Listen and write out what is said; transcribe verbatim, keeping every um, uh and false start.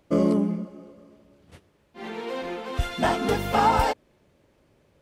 Magnify.